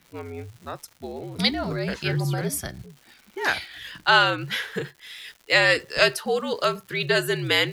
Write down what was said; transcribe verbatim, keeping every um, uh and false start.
I mean, that's cool. I know, right? Animal medicine. Yeah. Um, a, a total of three dozen men